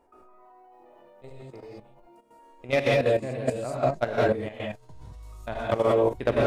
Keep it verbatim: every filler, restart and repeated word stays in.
Ini ada ada ada ada nah kalau kita